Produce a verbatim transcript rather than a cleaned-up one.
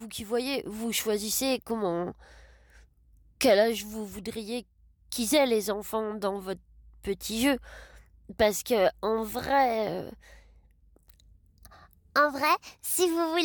vous qui voyez, vous choisissez comment, quel âge vous voudriez qu'ils aient les enfants dans votre petit jeu. Parce que, en vrai... Euh... En vrai, si vous voulez...